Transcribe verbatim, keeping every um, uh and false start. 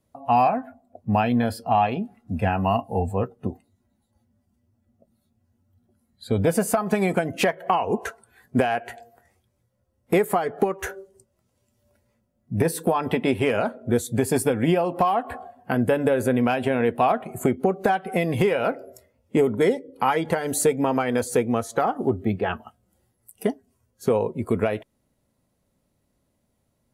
r minus I gamma over two. So this is something you can check out, that if I put this quantity here, this, this is the real part, and then there is an imaginary part. If we put that in here, it would be I times sigma minus sigma star would be gamma. Okay, so you could write